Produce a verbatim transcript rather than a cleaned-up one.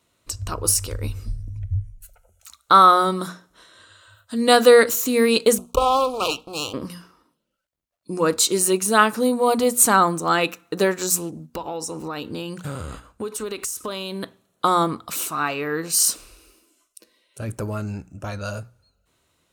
that was scary. Um, another theory is ball lightning, which is exactly what it sounds like. They're just balls of lightning, which would explain um fires. Like the one by the